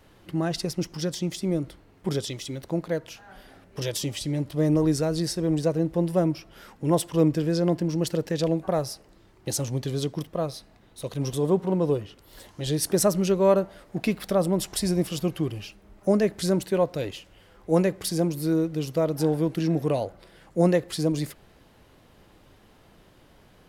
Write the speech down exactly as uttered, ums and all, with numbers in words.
mais tivéssemos projetos de investimento, projetos de investimento concretos, projetos de investimento bem analisados e sabemos exatamente para onde vamos. O nosso problema muitas vezes é não termos uma estratégia a longo prazo, pensamos muitas vezes a curto prazo, só queremos resolver o problema dois. Mas se pensássemos agora o que é que Trás-os-Montes precisa de infraestruturas, onde é que precisamos ter hotéis, onde é que precisamos de, de ajudar a desenvolver o turismo rural, onde é que precisamos de